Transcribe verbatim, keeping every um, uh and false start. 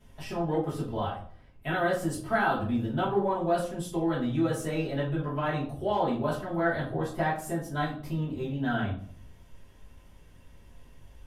National Roper Supply. N R S is proud to be the number one Western store in the U S A and have been providing quality Western wear and horse tack since nineteen eighty-nine.